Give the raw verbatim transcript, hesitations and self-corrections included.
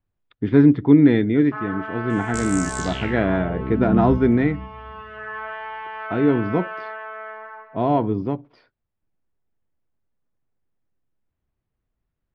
مش لازم تكون نيوديتي، يعني مش قصدي ان حاجه إن تبقى حاجه كده، انا قصدي ان ايه. ايوه بالظبط. اه بالظبط.